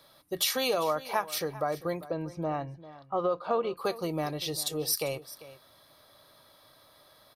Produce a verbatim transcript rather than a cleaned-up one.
The trio are captured by Brinkman's men, although Cody quickly manages to escape.